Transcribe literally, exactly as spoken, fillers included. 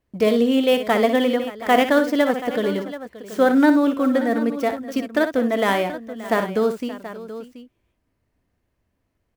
ഡൽഹിയിലെ കലകളിലും കരകൗശല വസ്തുക്കളിലും സ്വർണ്ണനൂൽ കൊണ്ട് നിർമ്മിച്ച ചിത്രത്തുന്നലായ സർദോസി